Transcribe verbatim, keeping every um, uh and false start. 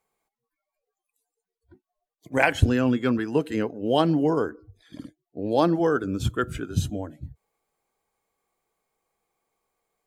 We're actually only going to be looking at one word, one word in the scripture this morning.